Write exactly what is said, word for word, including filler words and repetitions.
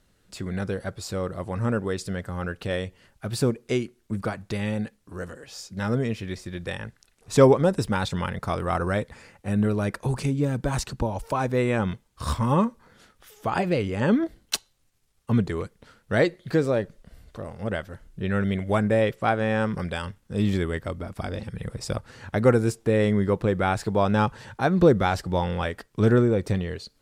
to another episode of one hundred Ways to Make one hundred K. Episode eight, we've got Dan Rivers. Now let me introduce you to Dan. So I met this mastermind in Colorado, right? And they're like, okay, yeah, basketball, five a.m. Huh? five a.m.? I'm going to do it, right? Because like, bro, whatever. You know what I mean? One day, five a.m., I'm down. I usually wake up at five a.m. anyway. So I go to this thing, we go play basketball. Now, I haven't played basketball in like literally like ten years.